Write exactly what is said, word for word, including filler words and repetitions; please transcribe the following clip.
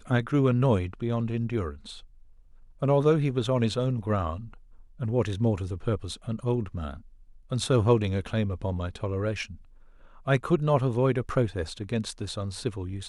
I grew annoyed beyond endurance, and although he was on his own ground, and what is more to the purpose, an old man, and so holding a claim upon my toleration, I could not avoid a protest against this uncivil usage.